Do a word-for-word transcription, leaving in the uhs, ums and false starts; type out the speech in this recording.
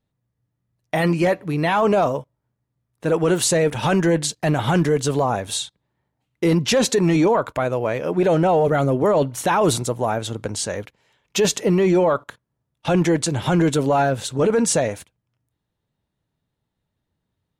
And yet we now know that it would have saved hundreds and hundreds of lives. In just in New York, by the way, we don't know around the world, thousands of lives would have been saved. Just in New York, hundreds and hundreds of lives would have been saved.